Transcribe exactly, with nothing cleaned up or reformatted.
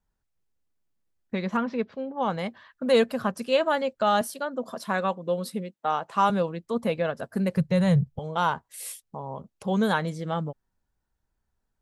되게 상식이 풍부하네. 근데 이렇게 같이 게임하니까 시간도 가- 잘 가고 너무 재밌다. 다음에 우리 또 대결하자. 근데 그때는 뭔가, 어, 돈은 아니지만